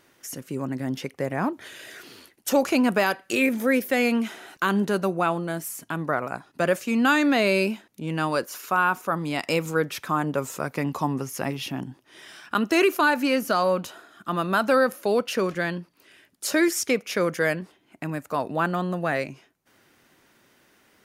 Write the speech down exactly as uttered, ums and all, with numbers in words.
So if you want to go and check that out. Talking about everything under the wellness umbrella. But if you know me, you know it's far from your average kind of fucking conversation. I'm thirty-five years old. I'm a mother of four children, two stepchildren, and we've got one on the way.